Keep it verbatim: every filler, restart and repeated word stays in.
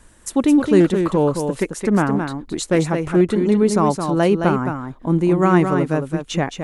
This would include, of course, the fixed amount which they have prudently resolved to lay by on the arrival of every cheque.